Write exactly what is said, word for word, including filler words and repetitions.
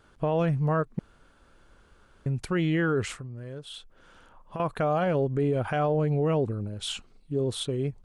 Polly, Mark, in three years from this, Hawkeye will be a howling wilderness. You'll see.